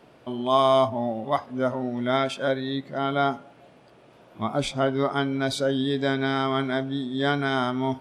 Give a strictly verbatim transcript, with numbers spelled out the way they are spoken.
الله وحده لا شريك له، وأشهد أن سيدنا ونبينا